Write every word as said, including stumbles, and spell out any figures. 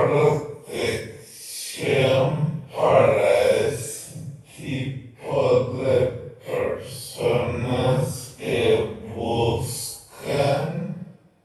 Siempre tipo de personas que buscan